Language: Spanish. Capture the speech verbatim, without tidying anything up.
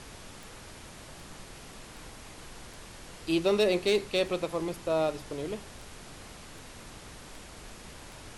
¿Y dónde, en qué, qué plataforma está disponible?